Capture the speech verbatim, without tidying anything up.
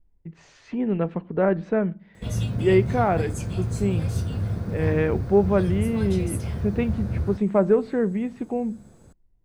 medicina na faculdade, sabe? E aí, cara, tipo assim, é, o povo ali, você tem que, tipo assim, fazer o serviço e com,